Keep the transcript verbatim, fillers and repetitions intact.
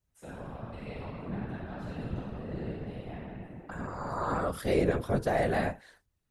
อ่าโอเคเริ่มเข้าใจแล้ว